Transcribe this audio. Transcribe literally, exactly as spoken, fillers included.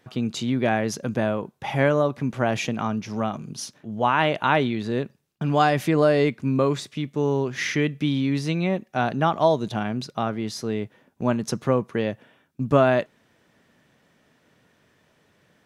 talking to you guys about parallel compression on drums, why I use it, and why I feel like most people should be using it. Uh, not all the times, obviously, when it's appropriate, but